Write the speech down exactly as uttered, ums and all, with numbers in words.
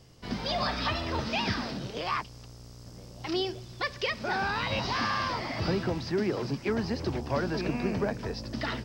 You want honeycomb now? Yes. I mean, let's get some. Honeycomb! Honeycomb cereal is an irresistible part of this complete breakfast. Got it.